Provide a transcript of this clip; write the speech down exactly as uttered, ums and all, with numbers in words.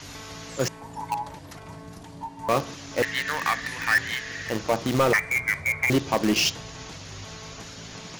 and Dino Abdul Hadi and Fatima Lahiri published.